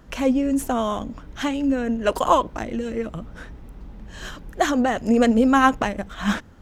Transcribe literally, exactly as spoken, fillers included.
แค่ยื่นซองให้เงินแล้วก็ออกไปเลยเหรอทำแบบนี้มันไม่มากไปอะคะ